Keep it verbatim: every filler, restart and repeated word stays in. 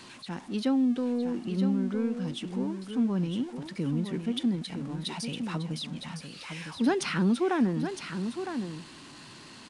자, 이 정도 자, 인물을 가지고 송건이 어떻게 용인술을 펼쳤는지 한번 자세히 봐보겠습니다. 우선 장소라는 우선 장소라는